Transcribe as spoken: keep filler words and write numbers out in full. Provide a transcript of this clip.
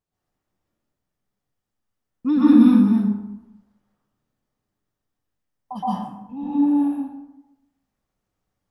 うんうんうんうん。あ、うーん。